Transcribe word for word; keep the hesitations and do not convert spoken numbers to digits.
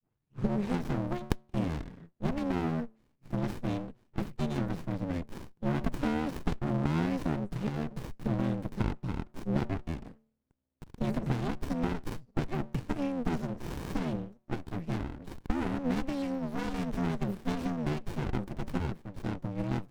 who has a right hand. Let me know, listening, if any of this resonates. You're the pose that relies on Caleb to land the pop-pop. Never ever. You can play up to much, but your playing doesn't sing like your heroes. Or maybe you really enjoy the visual nature of the guitar, for example. You love